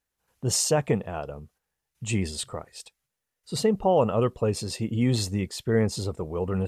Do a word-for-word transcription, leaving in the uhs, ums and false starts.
the second Adam, Jesus Christ. So Saint Paul in other places, he uses the experiences of the wilderness